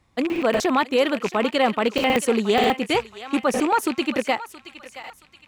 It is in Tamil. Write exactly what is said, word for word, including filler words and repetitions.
அஞ்சு வருஷமா தேர்வுக்கு படிக்கிறேன் படிக்கிறேன்னு சொல்லி ஏமாத்திட்டு இப்ப சும்மா சுத்திக்கிட்டு இருக்க.